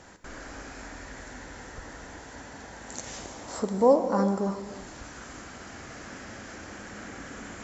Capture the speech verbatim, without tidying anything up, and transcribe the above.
футбол англо